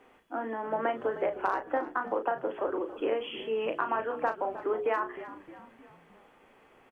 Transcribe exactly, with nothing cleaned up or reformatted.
În momentul de față am căutat o soluție și am ajuns la concluzia